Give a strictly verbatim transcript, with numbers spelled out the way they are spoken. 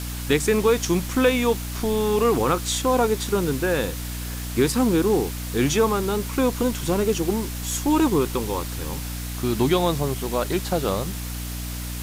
넥센과의 준 플레이오프를 워낙 치열하게 치렀는데 예상외로 엘지와 만난 플레이오프는 두산에게 조금 수월해 보였던 것 같아요. 그 노경원 선수가 일 차전